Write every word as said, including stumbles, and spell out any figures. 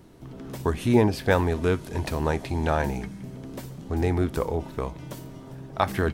where he and his family lived until nineteen ninety, when they moved to Oakville. After a